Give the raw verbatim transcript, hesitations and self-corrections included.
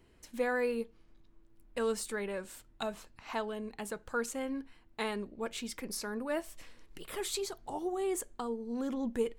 It's very illustrative of Helen as a person and what she's concerned with, because she's always a little bit